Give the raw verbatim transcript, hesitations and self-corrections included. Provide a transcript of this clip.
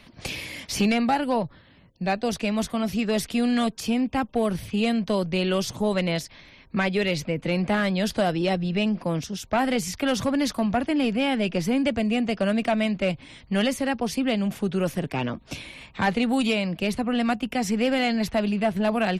Sin embargo, datos que hemos conocido es que un ochenta por ciento de los jóvenes mayores de treinta años todavía viven con sus padres. Es que los jóvenes comparten la idea de que ser independiente económicamente no les será posible en un futuro cercano. Atribuyen que esta problemática se debe a la inestabilidad laboral